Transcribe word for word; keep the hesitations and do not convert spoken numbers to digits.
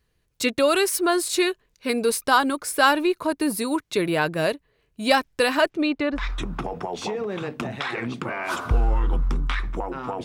چتورس منٛز چھِ ہندوستانُک ساروِی کھۄتہٕ زیوٗٹھ چڑیا گھر یتھ ترٛےٚ ہتھ میٹر